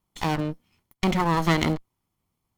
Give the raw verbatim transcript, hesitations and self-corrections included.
um, interwoven and